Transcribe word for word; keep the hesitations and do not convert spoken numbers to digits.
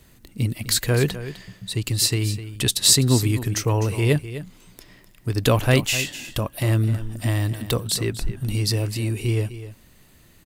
in Xcode. So you can see just a single view controller here with a .h, .m and a .zib, and here's our view here.